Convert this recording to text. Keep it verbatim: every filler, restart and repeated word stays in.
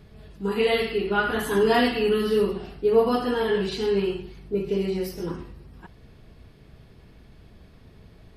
మహిళలకి డ్వాక్రా సంఘాలకి ఈరోజు ఇవ్వబోతున్నారన్న విషయాన్ని మీకు తెలియజేస్తున్నాం.